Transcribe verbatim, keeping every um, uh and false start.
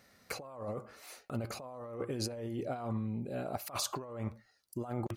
Claro. And a Claro is a, um, a fast-growing language